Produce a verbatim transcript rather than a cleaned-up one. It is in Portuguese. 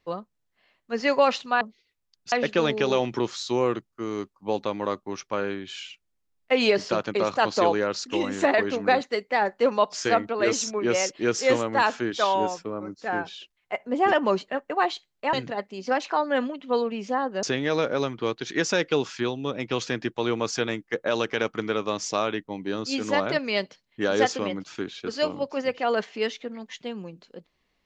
Mas eu gosto mais, mais Aquele em que ele é do. um professor que, que volta a morar com os pais É e que esse, está a tentar esse está top. reconciliar-se com a, com a Certo, o ex-mulher. gajo está ter uma opção Sim, pela esse, ex-mulher. esse, esse Esse filme é muito está fixe. Esse top, filme é muito tá. fixe. É, Mas ela é uma, eu acho, ela entra atriz, eu acho que ela não é muito valorizada. Sim, ela, ela é muito atriz. Esse é aquele filme em que eles têm tipo ali uma cena em que ela quer aprender a dançar e convence, não é? Exatamente, E aí esse filme é exatamente. muito fixe. Mas Esse filme houve é uma muito coisa fixe. que ela fez que eu não gostei muito.